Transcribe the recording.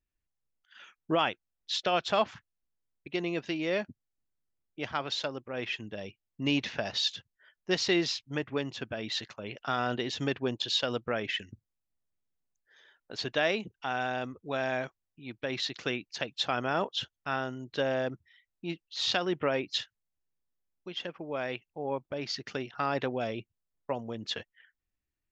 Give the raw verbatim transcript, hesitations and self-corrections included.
Right, start off, beginning of the year, you have a celebration day, Needfest. This is midwinter basically, and it's a midwinter celebration. It's a day um, where you basically take time out and um, you celebrate whichever way, or basically hide away from winter.